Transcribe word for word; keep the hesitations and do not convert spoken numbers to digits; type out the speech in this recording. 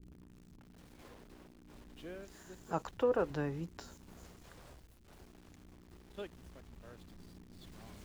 А кто родовид?